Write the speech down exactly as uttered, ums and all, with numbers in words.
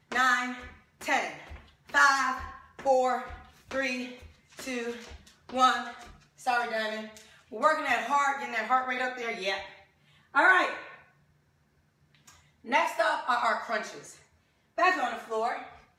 nine, ten. five, four, three, two, one. Sorry, Diamond. We're working that heart, getting that heart rate up there. Yeah. All right. Next up are our crunches. Back on the floor.